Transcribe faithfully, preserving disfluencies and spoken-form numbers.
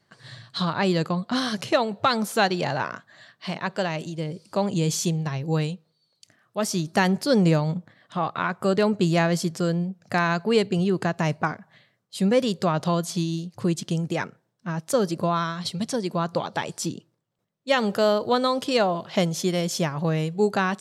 好，阿姨就讲啊去用放煞你啊啦，嘿啊过来伊就讲伊的心内话，我是陈俊良，好啊高中毕业的时阵甲几个朋友甲台北想要伫大土市开一间店啊，做一寡想要做一寡大代志，也毋过我拢去互现实的社会舞甲